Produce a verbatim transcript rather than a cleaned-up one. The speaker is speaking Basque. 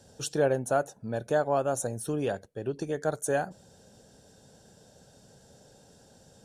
Industriarentzat merkeagoa da zainzuriak Perutik ekartzea?